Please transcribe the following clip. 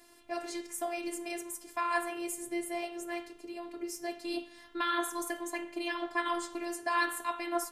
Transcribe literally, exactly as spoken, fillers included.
Eu acredito que são eles mesmos que fazem esses desenhos, né? Que criam tudo isso daqui. Mas você consegue criar um canal de curiosidades apenas